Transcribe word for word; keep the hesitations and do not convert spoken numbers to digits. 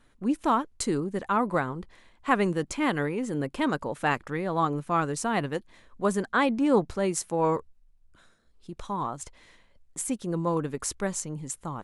We thought, too, that our ground, having the tanneries and the chemical factory along the farther side of it, was an ideal place for—" He paused, seeking a mode of expressing his thought.